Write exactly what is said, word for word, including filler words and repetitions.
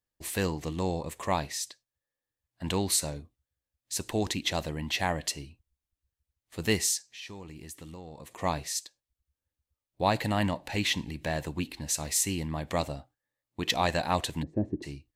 fulfill the law of Christ, and also support each other in charity. For this surely is the law of Christ. Why can I not patiently bear the weakness I see in my brother, which either out of necessity